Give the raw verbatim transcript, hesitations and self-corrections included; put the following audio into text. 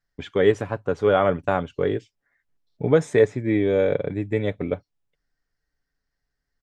مش كويسة، حتى سوق العمل بتاعها مش كويس. وبس يا سيدي، آه، دي الدنيا كلها.